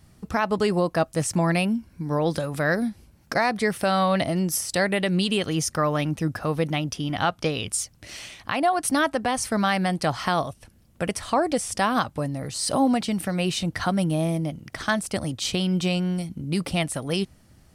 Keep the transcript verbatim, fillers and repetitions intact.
Probably woke up this morning, rolled over, grabbed your phone, and started immediately scrolling through covid nineteen updates. I know it's not the best for my mental health, but it's hard to stop when there's so much information coming in and constantly changing, new cancellations.